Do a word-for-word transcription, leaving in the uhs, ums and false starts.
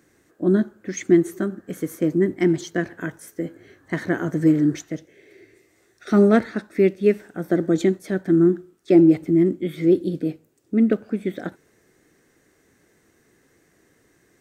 Ona Türkmenistan S S R-nin əməkdar artisti fəxri adı verilmişdir. Xanlar Haqverdiyev Azərbaycan teatrının cəmiyyətinin üzvü idi. min doqquz yüz